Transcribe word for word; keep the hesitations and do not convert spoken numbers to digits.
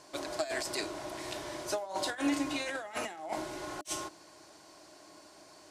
what the platters do. So I'll turn the computer on now.